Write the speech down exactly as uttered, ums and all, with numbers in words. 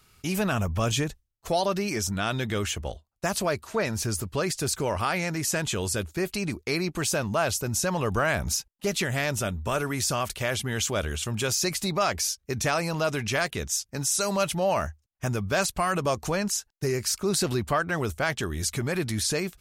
Even on a budget, quality is non-negotiable. That's why Quince is the place to score high-end essentials at fifty to eighty percent less than similar brands. Get your hands on buttery soft cashmere sweaters from just sixty bucks, Italian leather jackets, and so much more. And the best part about Quince, they exclusively partner with factories committed to safe,